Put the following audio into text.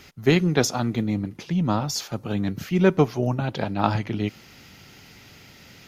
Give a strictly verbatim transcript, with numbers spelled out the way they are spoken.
Wegen des angenehmen Klimas verbringen viele Bewohner der nahegelegenen